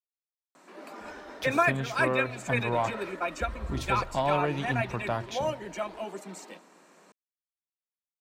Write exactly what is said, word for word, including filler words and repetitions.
to in my finish group, her on the rock, by which was already in production. Jump over some sticks.